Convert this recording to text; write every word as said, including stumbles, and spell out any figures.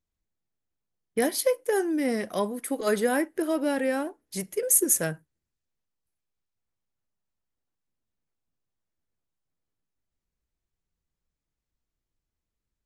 Gerçekten mi? Aa, bu çok acayip bir haber ya. Ciddi misin sen?